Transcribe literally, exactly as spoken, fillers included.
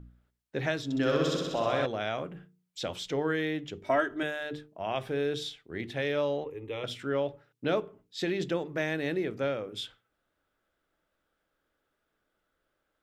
that has no supply allowed, self-storage, apartment, office, retail, industrial. Nope, cities don't ban any of those.